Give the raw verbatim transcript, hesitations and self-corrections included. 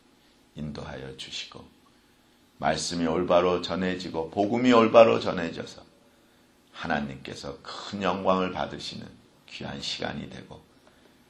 인도하여 주시고 말씀이 올바로 전해지고 복음이 올바로 전해져서 하나님께서 큰 영광을 받으시는 귀한 시간이 되고